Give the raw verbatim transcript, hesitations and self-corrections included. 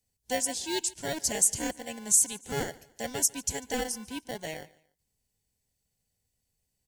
There's a huge protest happening in the city park. There must be ten thousand people there.